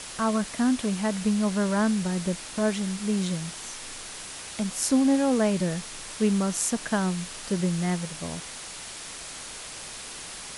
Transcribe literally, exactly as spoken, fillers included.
Our country had been overrun by the Persian legions, and sooner or later we must succumb to the inevitable.